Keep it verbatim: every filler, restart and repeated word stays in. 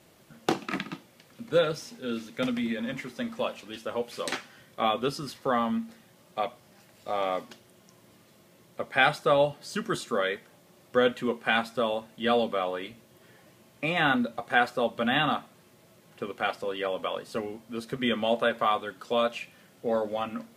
This is going to be an interesting clutch, at least I hope so. Uh, this is from a, uh, a pastel super stripe bred to a pastel yellow belly, and a pastel banana to the pastel yellow belly. So this could be a multi-fathered clutch, or one